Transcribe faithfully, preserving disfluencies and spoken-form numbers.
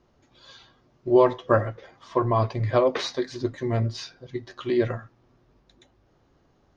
Word Prep formatting helps text documents read clearer.